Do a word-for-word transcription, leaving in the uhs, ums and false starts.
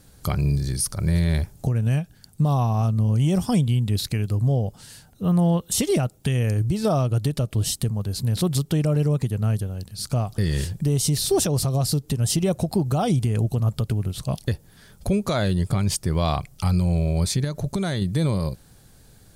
感じですかね。これね、まあ、あの言える範囲でいいんですけれども、あのシリアってビザが出たとしてもですね、それずっといられるわけじゃないじゃないですか、ええ、で失踪者を探すっていうのはシリア国外で行ったってことですか？え今回に関してはあのシリア国内での